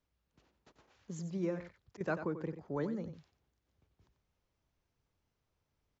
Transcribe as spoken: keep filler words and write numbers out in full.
сбер ты такой прикольный